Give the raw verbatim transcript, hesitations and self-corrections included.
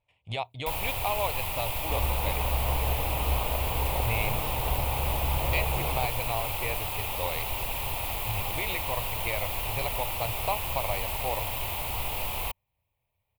Ja jos nyt aloitettaisiin pudotuspeli, niin ensimmäisenä on tietysti toi villikorttikierros, ja siellä kohtaa Tappara ja Sport.